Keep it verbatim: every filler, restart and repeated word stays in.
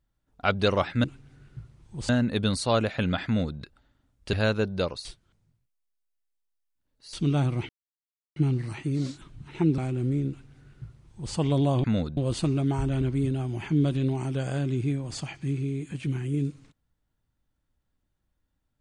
عبد الرحمن ابن صالح المحمود هذا الدرس. بسم الله الرحمن الرحيم. الحمد لله العالمين، وصلى الله محمود. وسلم على نبينا محمد وعلى آله وصحبه أجمعين.